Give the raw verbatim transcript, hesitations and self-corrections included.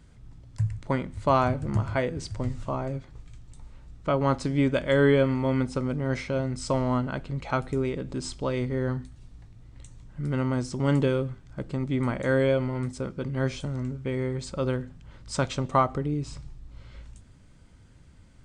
zero point five and my height is zero point five. If I want to view the area, moments of inertia, and so on, I can calculate a display here. I minimize the window. I can view my area, moments of inertia, and the various other section properties.